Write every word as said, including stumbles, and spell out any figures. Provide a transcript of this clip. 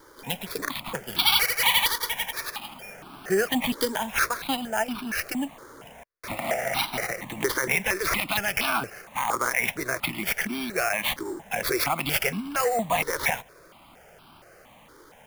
Hören Sie denn eine schwache, leise Stimme? Du bist ein hinterlistig kleiner Kerl, aber ich bin natürlich klüger als du. Also ich habe dich genau bei der Ferse.